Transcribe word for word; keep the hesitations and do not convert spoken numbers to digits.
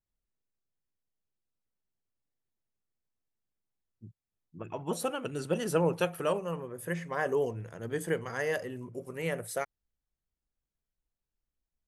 بص، انا بالنسبه لي زي ما قلت لك في الاول، انا ما بيفرقش معايا لون، انا بيفرق معايا الاغنيه نفسها.